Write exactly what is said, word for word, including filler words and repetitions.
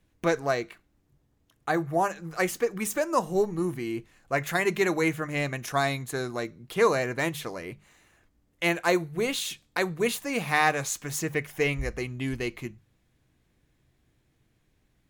but like, I want, I spent, we spend the whole movie like trying to get away from him and trying to like kill it eventually. And I wish, I wish they had a specific thing that they knew they could